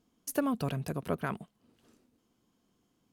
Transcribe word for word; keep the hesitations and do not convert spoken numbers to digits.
Jestem autorem tego programu.